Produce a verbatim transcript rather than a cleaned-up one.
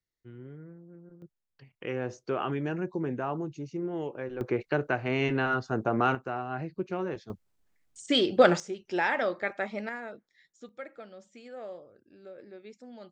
Mm, Esto, a mí me han recomendado muchísimo eh, lo que es Cartagena, Santa Marta. ¿Has escuchado de eso? Sí, bueno, sí, claro, Cartagena, súper conocido, lo lo he visto un montón.